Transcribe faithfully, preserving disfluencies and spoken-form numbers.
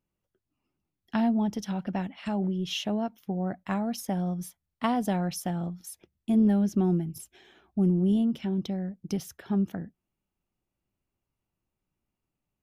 I want to talk about how we show up for ourselves as ourselves in those moments when we encounter discomfort.